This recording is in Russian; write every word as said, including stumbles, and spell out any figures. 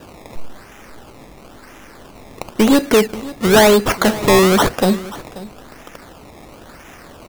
ютуб заячка солнышко.